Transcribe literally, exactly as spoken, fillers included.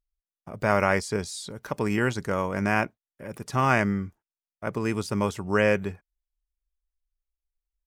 about ISIS a couple of years ago, and that, at the time, I believe was the most read